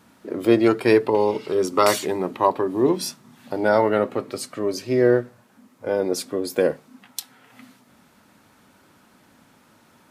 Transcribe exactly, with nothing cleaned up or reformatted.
video cable is back in the proper grooves, and now we're going to put the screws here and the screws there.